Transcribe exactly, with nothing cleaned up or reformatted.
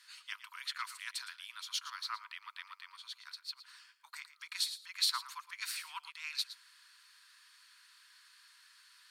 Jamen, du kan ikke skaffe flertal alene, og så skal du være sammen med dem og dem og dem, og så skal jeg altså simpelthen... Okay, hvilket, hvilket samfund, hvilket fjorten ideals...